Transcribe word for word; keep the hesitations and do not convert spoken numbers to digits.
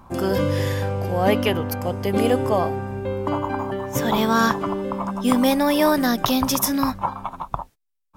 怖いけど使ってみるか。それは夢のような現実の